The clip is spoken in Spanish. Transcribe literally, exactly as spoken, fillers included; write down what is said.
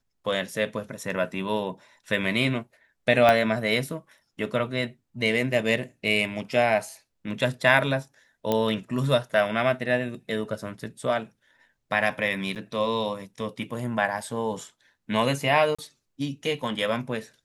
poder ser pues preservativo femenino. Pero además de eso, yo creo que deben de haber eh, muchas, muchas charlas o incluso hasta una materia de edu- educación sexual para prevenir todos estos tipos de embarazos no deseados y que conllevan pues